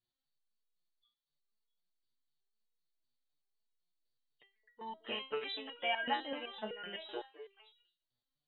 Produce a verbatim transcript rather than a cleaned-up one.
Ok, porque si no te hablan, deberías hablarles tú.